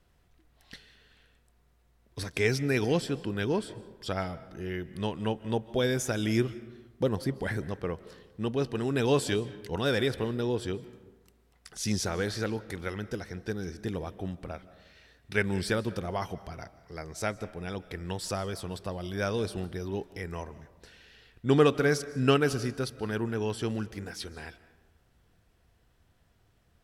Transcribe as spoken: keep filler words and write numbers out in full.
O sea, que es negocio tu negocio. O sea, eh, no, no, no puedes salir, bueno, sí puedes, no, pero no puedes poner un negocio, o no deberías poner un negocio, sin saber si es algo que realmente la gente necesita y lo va a comprar. Renunciar a tu trabajo para lanzarte a poner algo que no sabes o no está validado es un riesgo enorme. Número tres, no necesitas poner un negocio multinacional.